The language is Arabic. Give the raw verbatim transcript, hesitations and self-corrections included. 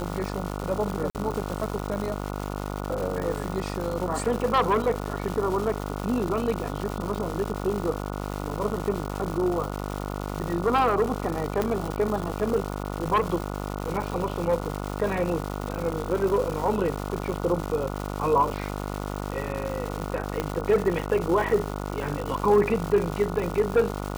في جيشهم، وده برضه كانت نقطه تفكك ثانيه في جيش روما. عشان كده بقول لك عشان كده بقول لك في نظام يعني شفنا مثلا ليك ستينجر مباراه كان بتتحط جوه، بالنسبه لها روبوت كان هيكمل هيكمل هيكمل وبرضه كان هيحصل نفس الموقف، كان هيموت. انا بالنسبه لي انا عمري كنت شفت روب على العرش. آه انت انت بجد محتاج واحد يعني قوي جدا جدا جدا